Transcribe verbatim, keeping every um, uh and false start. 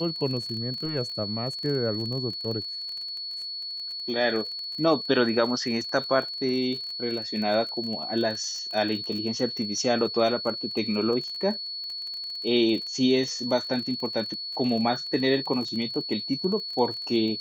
el conocimiento y hasta más que de algunos doctores. Claro, no, pero digamos en esta parte relacionada como a las, a la inteligencia artificial o toda la parte tecnológica, eh, sí es bastante importante como más tener el conocimiento que el título, porque